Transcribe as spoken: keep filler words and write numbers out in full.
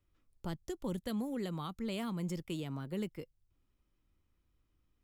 பத்து பொருத்தமும் உள்ள மாப்பிள்ளையா அமைஞ்சிருக்கு என் மகளுக்கு.